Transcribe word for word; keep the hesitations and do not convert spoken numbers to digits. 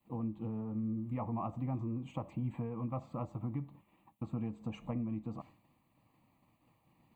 und ähm, wie auch immer, also die ganzen Stative und was es alles dafür gibt, das würde jetzt das sprengen, wenn ich das